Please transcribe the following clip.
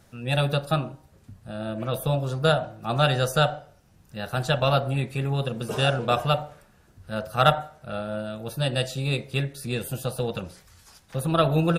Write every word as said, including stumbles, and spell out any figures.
Мен айтып жатқан мына соңғы жылда анализ жасап, қанша бала дүниеге келіп отыр, біз бәрін бақылап, қарап, осындай нәтижеге келіп сізге ұсыныс жасап отырмыз. Сосын мына өңірлік